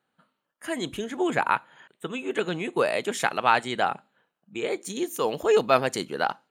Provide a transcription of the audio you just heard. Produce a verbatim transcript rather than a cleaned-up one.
看你平时不傻，怎么遇着个女鬼就傻了吧唧的？别急，总会有办法解决的。